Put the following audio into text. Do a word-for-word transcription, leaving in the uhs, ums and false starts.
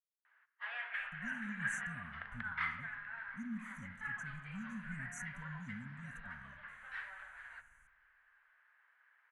The way you understand, Peter Pan, you'd think that you had really heard something new and worthwhile.